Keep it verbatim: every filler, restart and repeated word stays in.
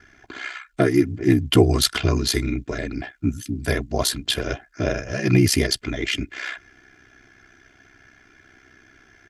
uh, it, it, doors closing when there wasn't uh, uh, an easy explanation.